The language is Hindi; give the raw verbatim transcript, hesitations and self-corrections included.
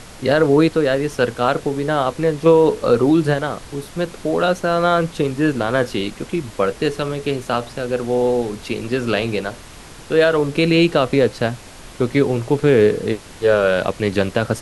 यार वही तो यार, ये सरकार को भी ना अपने जो रूल्स है ना उसमें थोड़ा सा ना चेंजेस लाना चाहिए, क्योंकि बढ़ते समय के हिसाब से अगर वो चेंजेस लाएंगे ना तो यार उनके लिए ही काफ़ी अच्छा है। क्योंकि उनको फिर या अपने जनता का